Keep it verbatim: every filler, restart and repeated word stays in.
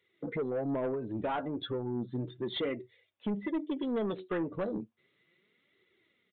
your lawnmowers and gardening tools into the shed, consider giving them a spring clean.